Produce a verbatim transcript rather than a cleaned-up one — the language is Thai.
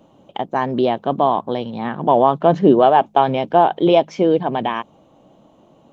อาจารย์เบียร์ก็บอกอะไรเงี้ยเขาบอกว่าก็ถือว่าแบบตอนเนี้ยก็เรียกชื่อธรรมดา